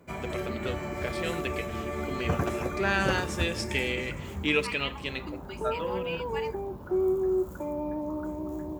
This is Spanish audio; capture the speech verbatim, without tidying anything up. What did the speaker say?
departamento de educación de que cómo iban a dar clases, que y los que no tienen computadora.